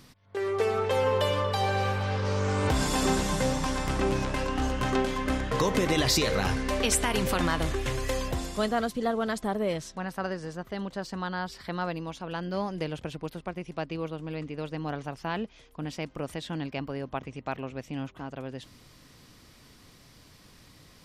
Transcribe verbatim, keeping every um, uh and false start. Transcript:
COPE de la Sierra. Estar informado. Cuéntanos, Pilar, buenas tardes. Buenas tardes. Desde hace muchas semanas, Gemma, venimos hablando de los presupuestos participativos dos mil veintidós de Moralzarzal, con ese proceso en el que han podido participar los vecinos a través de